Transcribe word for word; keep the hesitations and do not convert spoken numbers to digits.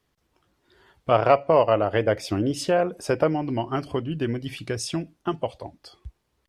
Par rapport à la rédaction initiale, cet amendement introduit des modifications importantes.